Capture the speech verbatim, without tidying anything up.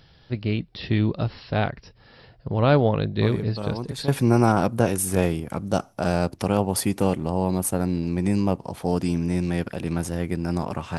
navigate to effect. And what I want to do is طيب آه، just وانت شايف ان انا ابدا ازاي ابدا آه، بطريقه بسيطه اللي هو مثلا منين ما ابقى فاضي منين ما يبقى لي مزاج ان انا اقرا